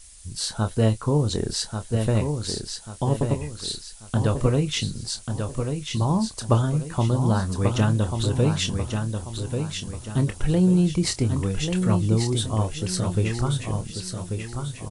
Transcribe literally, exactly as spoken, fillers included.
have their causes, have their effects, causes, have their objects, have and operations, and operations marked by common language and observation, and observation, and plainly distinguished from those of the selfish passion.